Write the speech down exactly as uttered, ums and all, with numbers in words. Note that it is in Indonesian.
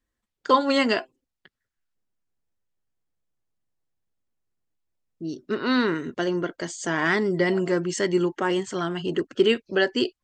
Kamu punya nggak? I- mm-mm, paling berkesan dan gak bisa dilupain selama hidup. Jadi berarti